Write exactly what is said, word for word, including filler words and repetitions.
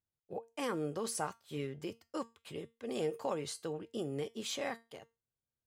och ändå satt Judith uppkrypen i en korgstol inne i köket.